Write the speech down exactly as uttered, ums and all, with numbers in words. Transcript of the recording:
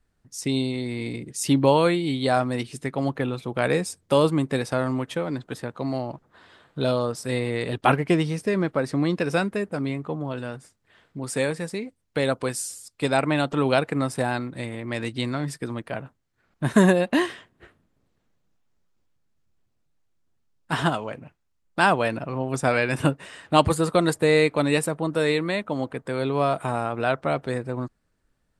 Sí, sí voy y ya me dijiste como que los lugares, todos me interesaron mucho, en especial como los, eh, el parque que dijiste me pareció muy interesante, también como los museos y así, pero pues quedarme en otro lugar que no sean eh, Medellín, ¿no? Es que es muy caro. Ah, bueno. Ah, bueno, vamos a ver. Entonces. No, pues entonces cuando esté, cuando ya esté a punto de irme, como que te vuelvo a, a hablar para pedirte